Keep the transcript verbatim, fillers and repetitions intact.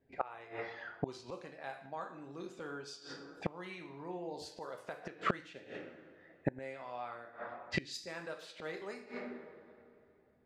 I was looking at Martin Luther's three rules for effective preaching. And they are to stand up straightly,